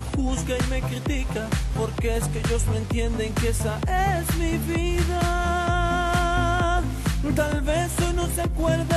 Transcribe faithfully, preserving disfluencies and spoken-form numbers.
juzga y me critica, porque es que ellos no entienden que esa es mi vida. Tal vez hoy no se acuerda